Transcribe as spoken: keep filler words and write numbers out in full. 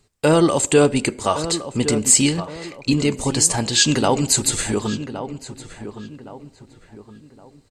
Earl of Derby gebracht, mit dem Ziel, ihn dem protestantischen Glauben zuzuführen.